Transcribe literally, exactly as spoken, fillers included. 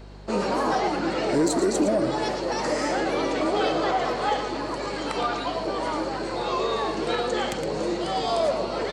It's, it's warm.